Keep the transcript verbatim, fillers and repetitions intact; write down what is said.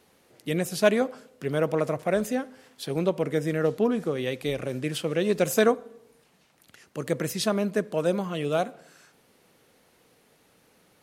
Y es necesario, primero, por la transparencia, segundo, porque es dinero público y hay que rendir sobre ello, y tercero, porque precisamente podemos ayudar